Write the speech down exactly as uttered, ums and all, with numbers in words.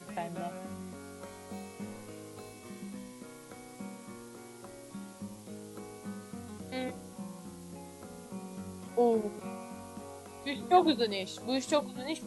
bende. Hı. Oo. Bu iş çok uzun iş. Bu iş çok uzun iş.